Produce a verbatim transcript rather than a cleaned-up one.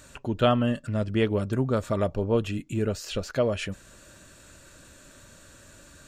Kutamy nadbiegła druga fala powodzi i roztrzaskała się